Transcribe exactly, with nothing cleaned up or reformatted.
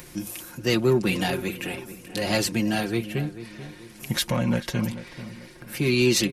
there will be no victory. There has been no victory. Explain that to me. A few years ago,